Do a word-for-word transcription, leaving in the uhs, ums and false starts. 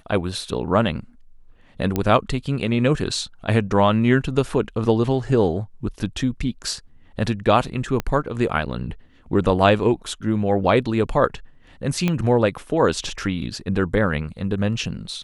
I was still running, and without taking any notice, I had drawn near to the foot of the little hill with the two peaks, and had got into a part of the island where the live oaks grew more widely apart, and seemed more like forest trees in their bearing and dimensions.